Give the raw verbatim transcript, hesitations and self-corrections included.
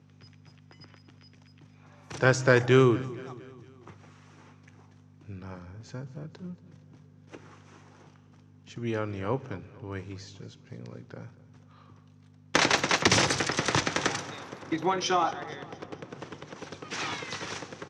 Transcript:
That's that dude. Nah, is that that dude? Should be out in the open, the way he's just being like that. He's one shot.